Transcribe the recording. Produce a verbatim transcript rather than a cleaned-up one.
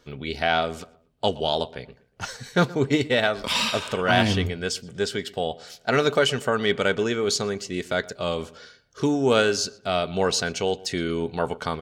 We have a walloping. We have a thrashing in this this week's poll. I don't have the question in front of me, but I believe it was something to the effect of who was uh, more essential to Marvel Comics